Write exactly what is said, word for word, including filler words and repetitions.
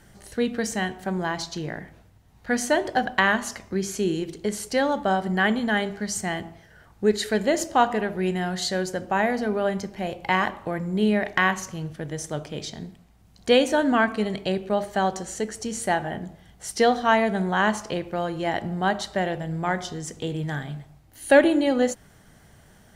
three percent from last year. Percent of ask received is still above ninety-nine percent, which for this pocket of Reno shows that buyers are willing to pay at or near asking for this location. Days on market in April fell to sixty-seven, still higher than last April, yet much better than March's eighty-nine. thirty new listings